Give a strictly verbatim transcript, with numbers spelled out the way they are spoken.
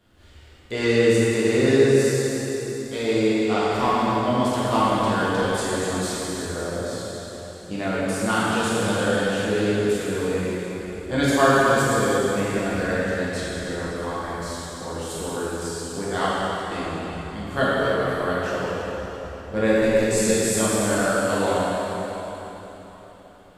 is it is a, a common, almost a commentary type series on superheroes. You know, it's not just another entry, it's really, and it's hard for us to make another entry in superhero comics or stories without being incredibly referential. But I think it sits somewhere along